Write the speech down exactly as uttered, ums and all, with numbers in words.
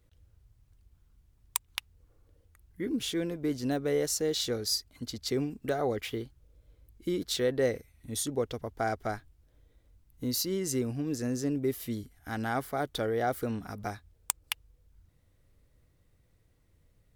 Wiemhyɛn no bɛgyina bɛyɛ Celsius nkyekyɛmu dunwɔtwe. Eyi kyerɛ dɛ nsu bɔtɔ papaapa. Nsu yi dze ehum dzenndzen befi anaafor atɔre afam aba.